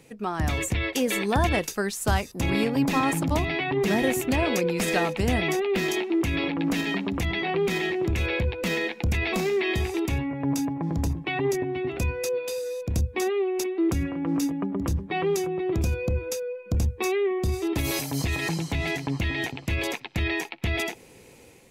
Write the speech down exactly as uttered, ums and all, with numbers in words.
miles. Is love at first sight really possible? Let us know when you stop in.